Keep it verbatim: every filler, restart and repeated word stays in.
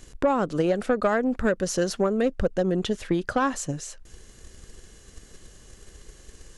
Broadly and for garden purposes, one may put them into three classes.